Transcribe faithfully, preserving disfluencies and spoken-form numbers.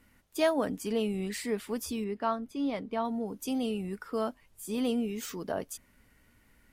尖吻棘鳞鱼是辐鳍鱼纲金眼鲷目金鳞鱼科棘鳞鱼属的。